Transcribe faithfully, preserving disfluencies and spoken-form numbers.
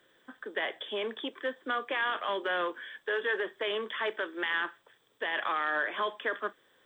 that can keep the smoke out, although those are the same type of masks that our healthcare professionals